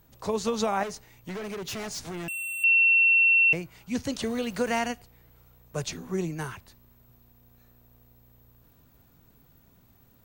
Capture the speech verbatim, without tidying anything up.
Close those eyes. You're going to get a chance for you. Okay? You think you're really good at it, but you're really not.